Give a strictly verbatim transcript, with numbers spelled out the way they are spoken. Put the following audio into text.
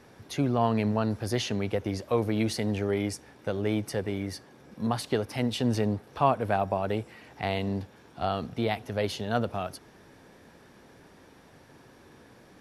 too long in one position, we get these overuse injuries that lead to these muscular tensions in part of our body and um, deactivation in other parts.